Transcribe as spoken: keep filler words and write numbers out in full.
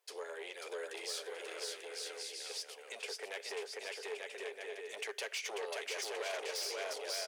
where, you know, there are these, where these, these, these just interconnected, connected, intertextual, I guess, webs.